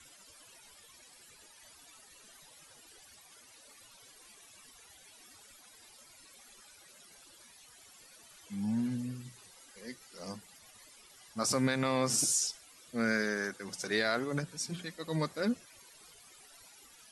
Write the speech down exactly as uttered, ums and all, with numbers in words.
Mm, perfecto. Más o menos, eh, ¿te gustaría algo en específico como tal?